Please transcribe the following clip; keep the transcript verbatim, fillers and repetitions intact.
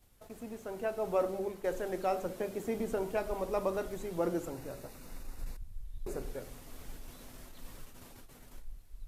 किसी भी संख्या का वर्गमूल कैसे निकाल सकते हैं? किसी भी संख्या का मतलब अगर किसी वर्ग संख्या का सकते हैं